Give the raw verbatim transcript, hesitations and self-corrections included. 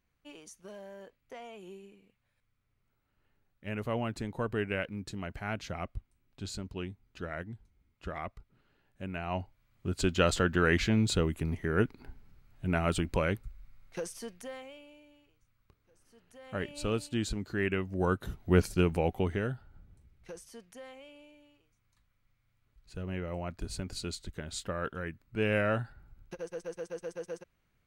Today's the day. And if I wanted to incorporate that into my pad shop, just simply drag, drop, and now let's adjust our duration so we can hear it. And now as we play. Cause today, cause today, all right, so let's do some creative work with the vocal here. Cause today, so maybe I want the synthesis to kind of start right there.